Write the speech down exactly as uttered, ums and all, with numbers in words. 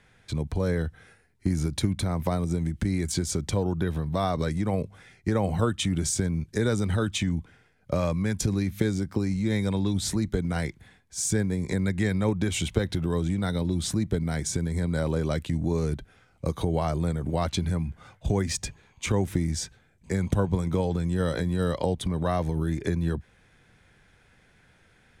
player. He's a two-time Finals M V P. It's just a total different vibe. Like you don't, it don't hurt you to send. It doesn't hurt you uh, mentally, physically. You ain't gonna lose sleep at night sending. And again, no disrespect to DeRozan, you're not gonna lose sleep at night sending him to L A like you would a Kawhi Leonard. Watching him hoist trophies in purple and gold in your in your ultimate rivalry in your